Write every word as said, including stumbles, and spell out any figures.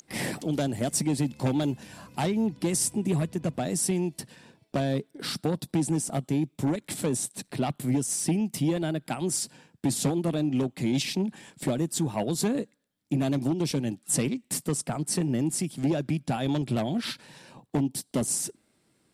und ein herzliches Willkommen allen Gästen, die heute dabei sind bei Sportbusiness Punkt at Breakfast Club. Wir sind hier in einer ganz besonderen Location für alle zu Hause in einem wunderschönen Zelt. Das Ganze nennt sich V I P Diamond Lounge und das